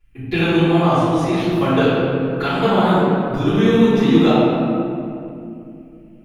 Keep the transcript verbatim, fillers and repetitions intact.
കെട്ടിട നിർമ്മാണ association fund കണ്ടമാനം ദുരുപയോഗം ചെയ്യുക.